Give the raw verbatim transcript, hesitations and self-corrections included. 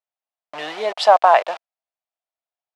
nødhjælpsarbejder